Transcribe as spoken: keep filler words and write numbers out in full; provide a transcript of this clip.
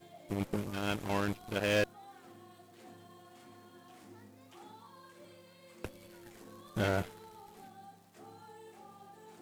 one point nine, orange ahead. Uh,